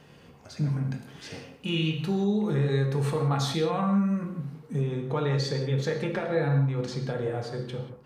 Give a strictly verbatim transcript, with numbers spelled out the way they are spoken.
básicamente. Sí. ¿Y tú, eh, tu formación, eh, cuál es? O sea, ¿qué carrera universitaria has hecho?